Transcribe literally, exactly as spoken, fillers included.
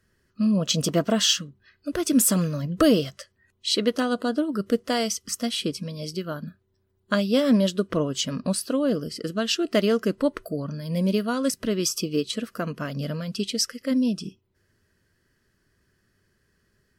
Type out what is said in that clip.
«Очень тебя прошу, ну пойдем со мной, Бет!» — щебетала подруга, пытаясь стащить меня с дивана. А я, между прочим, устроилась с большой тарелкой попкорна и намеревалась провести вечер в компании романтической комедии.